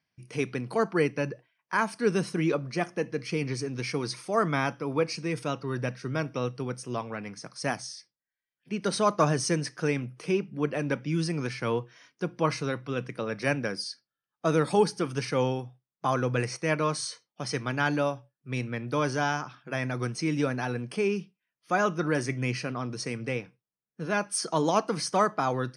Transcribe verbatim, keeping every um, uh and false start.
Tape Incorporated after the three objected to changes in the show's format which they felt were detrimental to its long-running success. Tito Sotto has since claimed Tape would end up using the show to push their political agendas. Other hosts of the show, Paulo Ballesteros, Jose Manalo, Maine Mendoza, Ryan Agoncillo, and Alan Kay, filed their resignation on the same day. That's a lot of star power